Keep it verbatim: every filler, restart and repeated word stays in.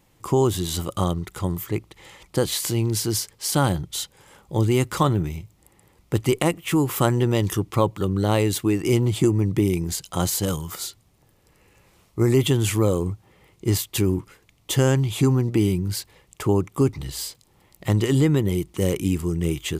causes of armed conflict, such things as science or the economy, but the actual fundamental problem lies within human beings ourselves. Religion's role is to turn human beings toward goodness and eliminate their evil nature